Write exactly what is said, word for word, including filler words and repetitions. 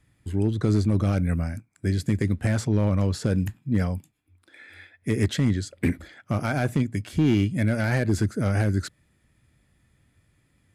rules because there's no God in their mind. They just think they can pass a law and all of a sudden, you know, it, it changes. uh, I, I think the key, and I had this, uh, I had this